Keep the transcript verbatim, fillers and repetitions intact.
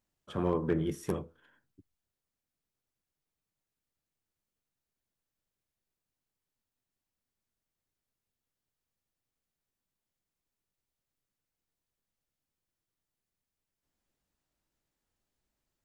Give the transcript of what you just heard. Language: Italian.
facciamo benissimo.